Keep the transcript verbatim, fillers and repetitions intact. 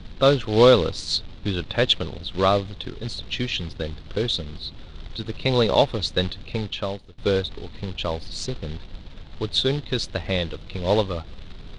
Those royalists whose attachment was rather to institutions than to persons, to the kingly office than to King Charles the First or King Charles the Second, would soon kiss the hand of King Oliver,